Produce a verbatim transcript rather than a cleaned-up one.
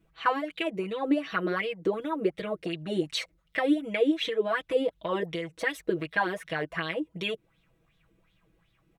हाल के दिनों में हमारे दोनों मित्रों के बीच कई नई शुरुआतें और दिलचस्प विकास गाथाएं देख